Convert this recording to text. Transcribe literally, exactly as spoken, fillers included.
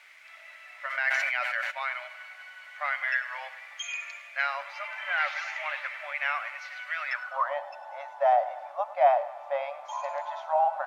from maxing out their final primary role. Now, something that I really wanted to point out, and this is really important, is that if you look at Fang's synergist role,